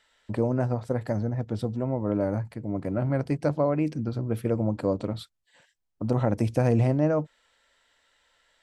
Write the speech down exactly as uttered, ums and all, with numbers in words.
que unas dos, tres canciones de Peso Pluma, pero la verdad es que como que no es mi artista favorito, entonces prefiero como que otros, otros artistas del género.